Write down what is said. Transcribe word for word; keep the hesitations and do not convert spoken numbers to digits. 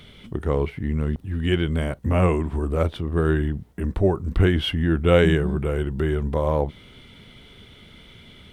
because, you know, you get in that mode where that's a very important piece of your day every day to be involved.